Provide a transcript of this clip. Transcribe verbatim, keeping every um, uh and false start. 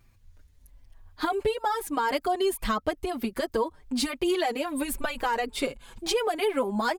હમ્પીમાં સ્મારકોની સ્થાપત્ય વિગતો જટિલ અને વિસ્મયકારક છે, જે મને રોમાંચ